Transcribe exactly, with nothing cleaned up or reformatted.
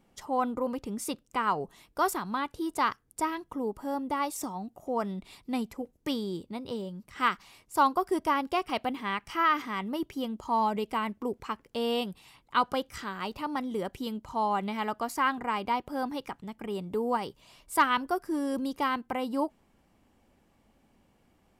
ชนรวมไปถึงศิษย์เก่าก็สามารถที่จะจ้างครูเพิ่มได้สองคนในทุกปีนั่นเองค่ะสองก็คือการแก้ไขปัญหาค่าอาหารไม่เพียงพอโดยการปลูกผักเองเอาไปขายถ้ามันเหลือเพียงพอนะคะแล้วก็สร้างรายได้เพิ่มให้กับนักเรียนด้วยสามก็คือมีการประยุกต์